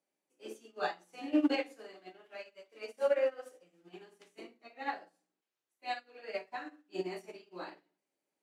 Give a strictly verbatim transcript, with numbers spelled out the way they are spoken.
es igual, seno inverso de menos raíz de tres sobre dos es menos sesenta grados. Este ángulo de acá viene a ser igual